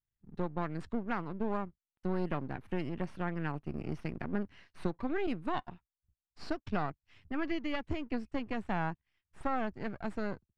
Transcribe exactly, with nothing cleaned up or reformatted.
då barnen i skolan, och då, då är de där, för i restaurangen och allting är stängda. Men så kommer det ju vara. Såklart. Nej, men det är det jag tänker, så tänker jag så här, för att, alltså,